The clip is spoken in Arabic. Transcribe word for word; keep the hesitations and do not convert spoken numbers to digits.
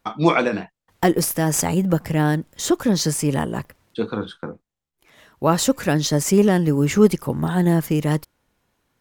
معلنة. الأستاذ سعيد بكران، شكرا جزيلا لك. شكرا شكرا وشكرا جزيلا لوجودكم معنا في راديو